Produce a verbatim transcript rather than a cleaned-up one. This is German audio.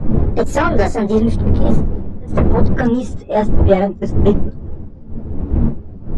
Besonders an diesem Stück ist, dass der Protagonist erst während des dritten